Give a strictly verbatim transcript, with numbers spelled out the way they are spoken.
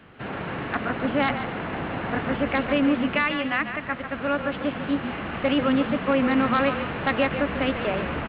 A protože, protože každý mi říká jinak, tak aby to bylo to štěstí, který oni si pojmenovali tak, jak to cítějí.